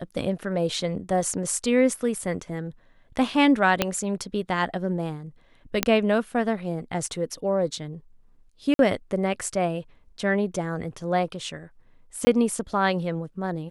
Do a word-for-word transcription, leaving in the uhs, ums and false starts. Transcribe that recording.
of the information thus mysteriously sent him. The handwriting seemed to be that of a man, but gave no further hint as to its origin. Hewitt, the next day, journeyed down into Lancashire, Sidney supplying him with money.